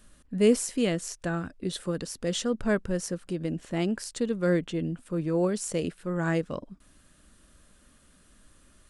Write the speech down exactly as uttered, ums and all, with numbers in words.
This fiesta is for the special purpose of giving thanks to the Virgin for your safe arrival.